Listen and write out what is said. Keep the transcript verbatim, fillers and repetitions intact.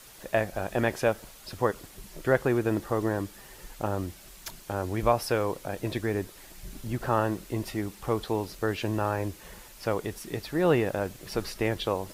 uh, M X F support directly within the program. Um, uh, we've also uh, integrated Yukon into Pro Tools version nine, so it's it's really a substantial